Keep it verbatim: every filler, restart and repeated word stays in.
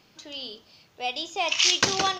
three. Ready, set, three, two, one.